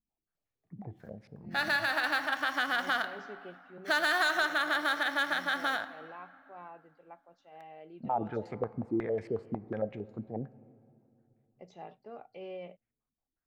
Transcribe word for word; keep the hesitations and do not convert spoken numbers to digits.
Nel senso Nel senso che più o meno quando dentro c'è l'acqua dentro l'acqua c'è Ah, giusto, l'idrogeno perché si, si ossigena, giusto, sì. eh certo, e